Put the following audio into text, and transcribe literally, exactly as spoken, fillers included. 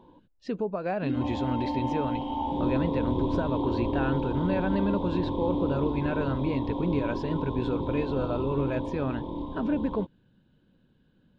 Si può pagare, non ci sono distinzioni. Ovviamente non puzzava così tanto e non era nemmeno così sporco da rovinare l'ambiente, quindi era sempre più sorpreso dalla loro reazione. Avrebbe comprato